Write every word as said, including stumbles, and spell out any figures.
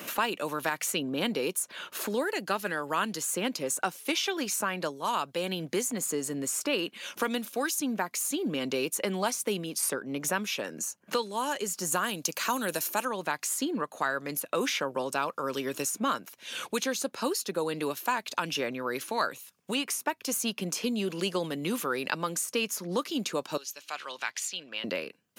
fight over vaccine mandates, Florida Governor Ron DeSantis officially signed a law banning businesses in the state from enforcing vaccine mandates unless they meet certain exemptions. The law is designed to counter the federal vaccine requirements OSHA rolled out earlier this month, which are supposed to go into effect on January fourth. We expect to see continued legal maneuvering among states looking to oppose the federal vaccine mandate.